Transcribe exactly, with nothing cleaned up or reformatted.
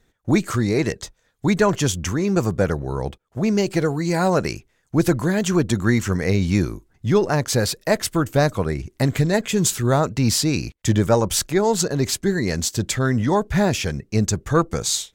We create it. We don't just dream of a better world, we make it a reality. With a graduate degree from A U, you'll access expert faculty and connections throughout D C to develop skills and experience to turn your passion into purpose.